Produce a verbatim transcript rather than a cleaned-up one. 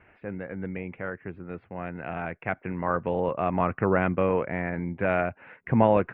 and the and the main characters in this one, uh, Captain Marvel, uh, Monica Rambeau, and uh, Kamala